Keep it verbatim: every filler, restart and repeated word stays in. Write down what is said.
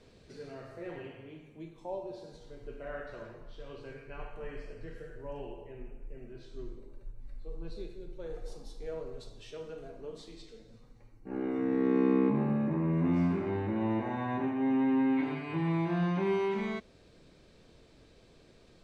In our family, we, we call this instrument the baritone. It shows that it now plays a different role in, in this group. So Missy, if you would play some scale and just to show them that low C string.